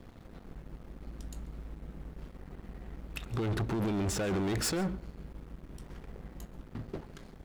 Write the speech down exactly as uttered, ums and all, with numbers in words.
I'm going to put them inside the mixer.